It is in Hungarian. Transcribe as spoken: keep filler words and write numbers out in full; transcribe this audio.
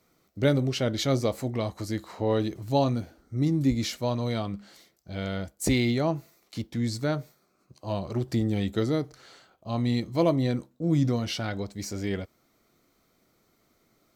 Brandon Bouchard is azzal foglalkozik, hogy van, mindig is van olyan e, célja kitűzve a rutinjai között, ami valamilyen újdonságot visz az élet.